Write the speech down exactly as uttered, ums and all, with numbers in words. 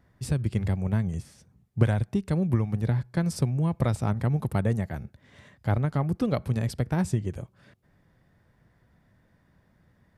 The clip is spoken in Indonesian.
bisa bikin kamu nangis, berarti kamu belum menyerahkan semua perasaan kamu kepadanya kan? Karena kamu tuh nggak punya ekspektasi gitu.